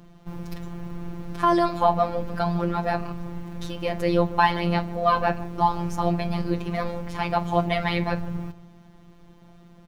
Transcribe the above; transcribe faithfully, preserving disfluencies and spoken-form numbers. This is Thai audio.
ถ้าเรื่องพอประมุขกังวลว่าแบบขี้เกียจจะยกไปอะไรเงี้ยกลัวแบบลองซ้อมเป็นอย่างอื่นที่ไม่ต้องใช้กับพอได้ไหมแบบ